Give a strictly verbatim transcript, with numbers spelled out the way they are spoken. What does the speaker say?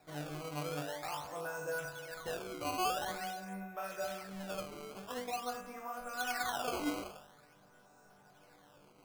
أخلده بدن